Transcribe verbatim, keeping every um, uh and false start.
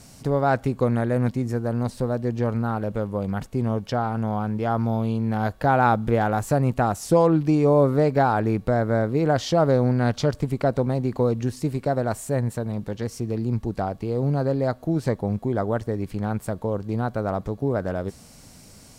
Trovati con le notizie del nostro radiogiornale per voi. Martino Giano, andiamo in Calabria. La sanità, soldi o regali per rilasciare un certificato medico e giustificare l'assenza nei processi degli imputati è una delle accuse con cui la Guardia di Finanza, coordinata dalla Procura della